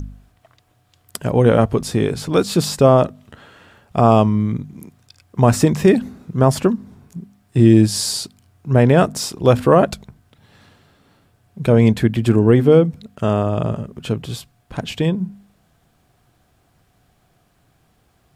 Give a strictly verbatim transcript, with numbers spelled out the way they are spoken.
our audio outputs here. So let's just start. Um, my synth here, Maelstrom, is main outs, left, right, going into a digital reverb, uh, which I've just patched in.